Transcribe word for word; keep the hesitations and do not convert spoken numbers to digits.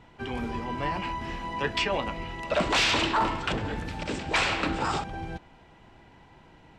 Doing to the old man? They're killing him.